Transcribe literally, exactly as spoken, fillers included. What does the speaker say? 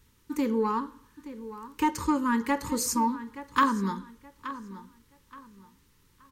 quatre-vingts quatre cents âmes.